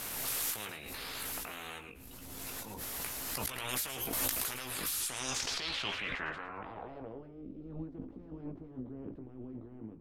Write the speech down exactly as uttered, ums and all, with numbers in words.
funny. Um, but also kind of soft facial features. You know, he was appealing to, to my white grandmother.